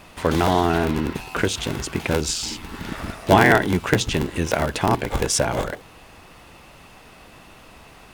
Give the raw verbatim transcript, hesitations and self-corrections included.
for non-Christians, because why aren't you Christian is our topic this hour.